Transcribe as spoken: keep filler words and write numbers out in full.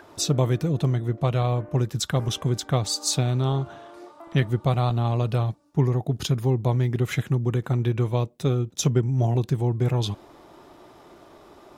se bavíte o tom, jak vypadá politická boskovická scéna, jak vypadá nálada půl roku před volbami, kdo všechno bude kandidovat, co by mohlo ty volby rozhodnout?